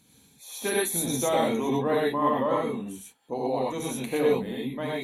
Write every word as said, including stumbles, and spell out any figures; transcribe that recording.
Sticks and stones will break my bones, but what doesn't kill me makes